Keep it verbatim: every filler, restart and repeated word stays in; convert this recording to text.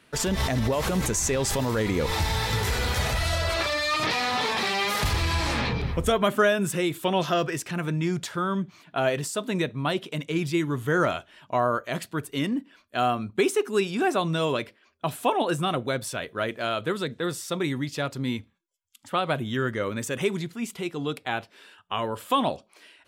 And welcome to Sales Funnel Radio. What's up, my friends? Hey, Funnel Hub is kind of a new term. Uh, it is something that Mike and A J Rivera are experts in. Um, basically, you guys all know, like, a funnel is not a website, right? Uh, there was like there was somebody who reached out to me, it's probably about a year ago, and they said, "Hey, would you please take a look at our funnel?"